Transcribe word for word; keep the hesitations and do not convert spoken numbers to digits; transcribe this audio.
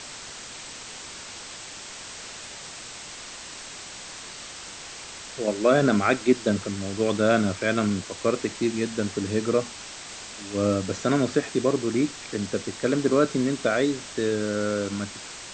والله أنا معاك جدًا في الموضوع ده، أنا فعلًا فكّرت كتير جدًا في الهجرة، وبس أنا نصيحتي برضه ليك، أنت بتتكلّم دلوقتي إن أنت عايز ت ما تت